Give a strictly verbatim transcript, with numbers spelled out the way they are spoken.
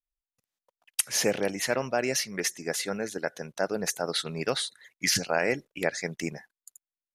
Se realizaron varias investigaciones del atentado en Estados Unidos, Israel y Argentina.